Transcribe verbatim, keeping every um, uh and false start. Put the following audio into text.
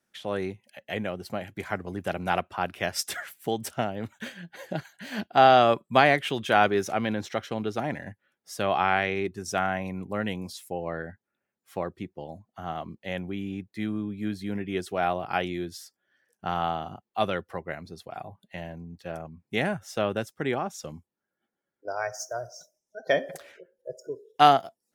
Actually, I know this might be hard to believe that I'm not a podcaster full time. uh, my actual job is I'm an instructional designer. So I design learnings for for people. Um, and we do use Unity as well. I use uh, other programs as well. And um, yeah, so that's pretty awesome. Nice, nice. Okay, that's cool. Uh,